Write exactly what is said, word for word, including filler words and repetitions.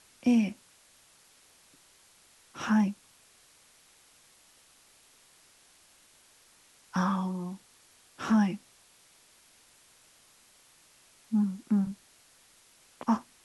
ええ、はい。ああ、はい。うんうん。あ、